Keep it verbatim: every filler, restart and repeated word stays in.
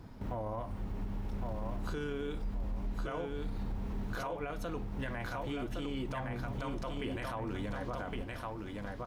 อ๋ออ๋อคือแล้วเขาแล้วสรุปยังไงครับพี่พี่ต้องต้องต้องเปลี่ยนให้เขาหรือยังไงว่าเปลี่ยนให้เขาหรือยังไงว่า